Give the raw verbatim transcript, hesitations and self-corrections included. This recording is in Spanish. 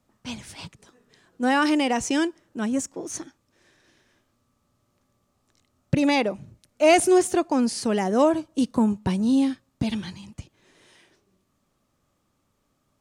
Perfecto. Nueva generación, no hay excusa. Primero, es nuestro consolador y compañía permanente.